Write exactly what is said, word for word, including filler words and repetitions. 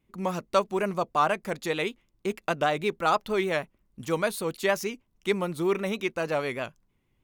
ਇੱਕ ਮਹੱਤਵਪੂਰਨ ਵਪਾਰਕ ਖ਼ਰਚੇ ਲਈ ਇੱਕ ਅਦਾਇਗੀ ਪ੍ਰਾਪਤ ਹੋਈ ਹੈ ਜੋ ਮੈਂ ਸੋਚਿਆ ਸੀ ਕਿ ਮਨਜ਼ੂਰ ਨਹੀਂ ਕੀਤਾ ਜਾਵੇਗਾ।